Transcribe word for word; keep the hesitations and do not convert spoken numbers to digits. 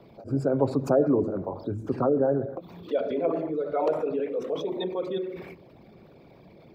Das ist einfach so zeitlos einfach. Das ist total geil. Ja, den habe ich, wie gesagt, damals dann direkt aus Washington importiert.